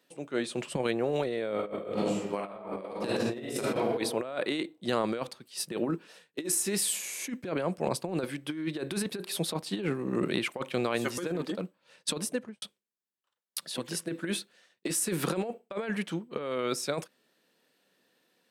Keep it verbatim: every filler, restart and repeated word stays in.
Donc euh, ils sont tous en réunion et euh, voilà, ils savent pas où ils sont là et il y a un meurtre qui se déroule et c'est super bien pour l'instant. On a vu deux, il y a deux épisodes qui sont sortis je, et je crois qu'il y en aura une sur dizaine au total. Sur Disney plus. Sur okay. Disney plus et c'est vraiment pas mal du tout. Euh, c'est un